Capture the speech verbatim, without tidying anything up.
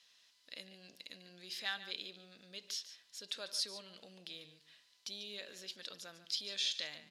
in, inwiefern wir eben mit Situationen umgehen, die sich mit unserem Tier stellen.